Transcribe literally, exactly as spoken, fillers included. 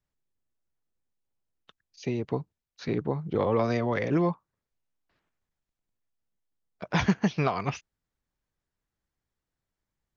Sí, pues, sí, pues, yo lo devuelvo. No, no